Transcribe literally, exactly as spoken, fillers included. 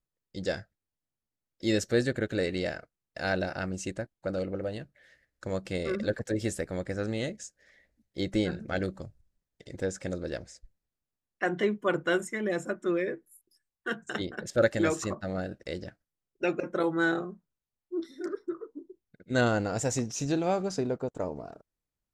y ya. Y después yo creo que le diría a la a mi cita cuando vuelvo al baño, como que lo que tú dijiste, como que esa es mi ex y Tin, Ajá. maluco. Entonces que nos vayamos. ¿Tanta importancia le das a tu ex? Sí, espero que no se Loco, sienta mal ella. loco traumado. No, no, o sea, si, si yo lo hago, soy loco traumado.